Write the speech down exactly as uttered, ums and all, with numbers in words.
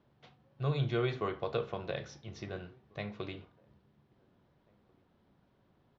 No injuries were reported from the incident thankfully